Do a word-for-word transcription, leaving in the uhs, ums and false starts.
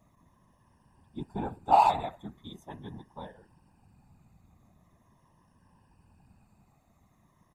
You could have died after peace had been declared.